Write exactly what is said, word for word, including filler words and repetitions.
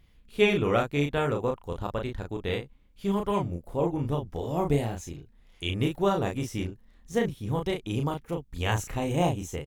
সেই ল'ৰাকেইটাৰ লগত কথা পাতি থাকোঁতে সিহঁতৰ মুখৰ গোন্ধ বৰ বেয়া আছিল। এনেকুৱা লাগিছিল যেন সিহঁতে এইমাত্ৰ পিঁয়াজ খাইহে আহিছে।